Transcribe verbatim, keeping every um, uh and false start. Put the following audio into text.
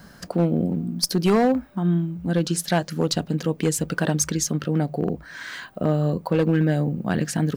cu studio, am înregistrat vocea pentru o piesă pe care am scris-o împreună cu uh, colegul meu, Alexandru